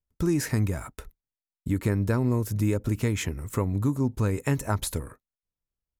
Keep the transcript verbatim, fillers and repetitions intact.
please hang up. You can download the application from Google Play and App Store.